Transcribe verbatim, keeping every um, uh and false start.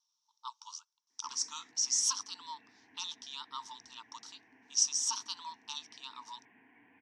imposée. Parce que c'est certainement elle qui a inventé la poterie et c'est certainement elle qui a inventé